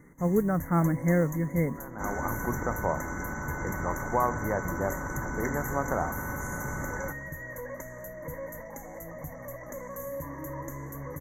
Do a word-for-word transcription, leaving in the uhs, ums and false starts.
I would not harm a hair of your head. Entre els quals hi ha diverses capelles laterals.